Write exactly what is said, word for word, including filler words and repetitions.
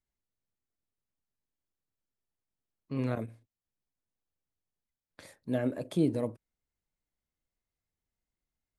نعم. نعم أكيد.